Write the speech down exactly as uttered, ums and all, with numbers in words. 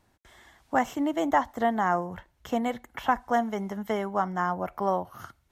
Well i ni fynd adre nawr, cyn i'r rhaglen fynd yn fyw am naw o'r gloch.